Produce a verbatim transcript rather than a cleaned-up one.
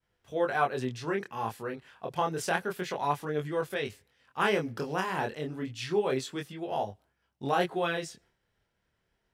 poured out as a drink offering upon the sacrificial offering of your faith. I am glad and rejoice with you all. Likewise,